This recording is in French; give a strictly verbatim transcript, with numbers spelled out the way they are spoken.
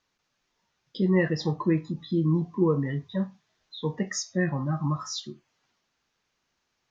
Kenner et son coéquipier nippo-américain sont experts en arts martiaux.